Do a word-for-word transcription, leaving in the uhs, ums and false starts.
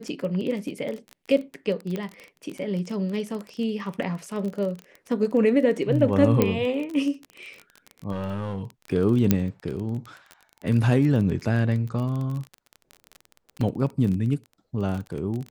chị còn nghĩ là chị sẽ kết kiểu ý là chị sẽ lấy chồng ngay sau khi học đại học xong cơ. Xong cuối cùng đến bây giờ chị vẫn độc thân Wow. nè. Wow. Kiểu vậy nè, kiểu em thấy là người ta đang có một góc nhìn. Thứ nhất là kiểu